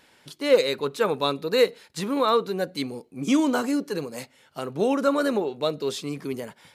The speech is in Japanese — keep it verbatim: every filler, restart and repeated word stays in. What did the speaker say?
来て、えー、こっちはもうバントで自分はアウトになっても身を投げ打ってでもね、あのボール球でもバントをしに行くみたいな